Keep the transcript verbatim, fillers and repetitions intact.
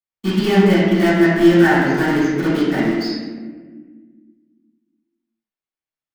Irían de alquilar la tierra a los grandes propietarios.